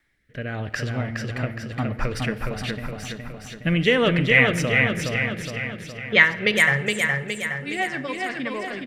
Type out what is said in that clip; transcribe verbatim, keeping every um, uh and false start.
that Alex is wearing on the poster, poster, poster, poster. I mean, J-Lo can dance, so I understand. Yeah, makes sense. You guys are both talking about like